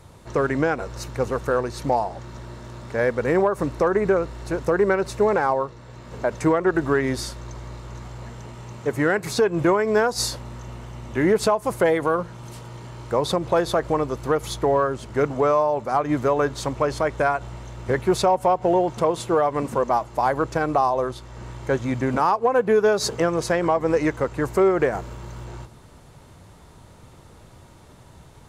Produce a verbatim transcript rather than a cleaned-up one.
thirty minutes because they're fairly small. Okay, but anywhere from thirty to thirty minutes to an hour at two hundred degrees. If you're interested in doing this, do yourself a favor. Go someplace like one of the thrift stores, Goodwill, Value Village, someplace like that. Pick yourself up a little toaster oven for about five or ten dollars, because you do not want to do this in the same oven that you cook your food in.